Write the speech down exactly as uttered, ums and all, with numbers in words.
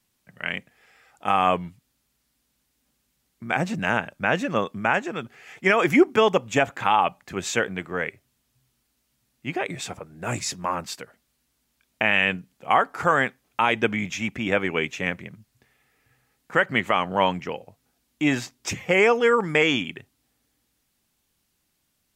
right? Um, imagine that. Imagine, a, imagine, a, you know, if you build up Jeff Cobb to a certain degree, you got yourself a nice monster. And our current I W G P heavyweight champion, correct me if I'm wrong, Joel, is tailor-made